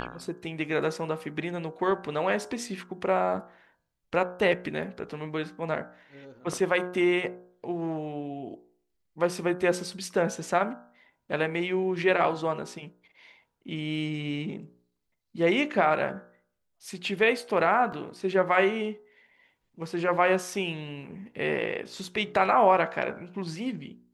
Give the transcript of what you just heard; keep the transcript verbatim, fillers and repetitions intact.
que você tem degradação da fibrina no corpo não é específico para para T E P, né? Para tromboembolismo pulmonar. Uhum. Você vai ter o você vai ter essa substância, sabe? Ela é meio geral, zona assim. E e aí, cara, se tiver estourado, você já vai você já vai assim é, suspeitar na hora, cara. Inclusive